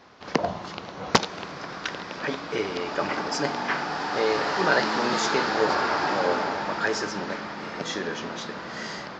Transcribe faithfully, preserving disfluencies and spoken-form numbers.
、えー、頑張ってですね、えー、今ね、模擬試験の解説もね、終了しまして、